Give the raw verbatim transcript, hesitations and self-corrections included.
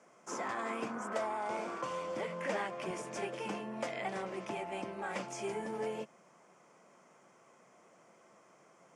Signs that the clock is ticking, and I'll be giving my two weeks.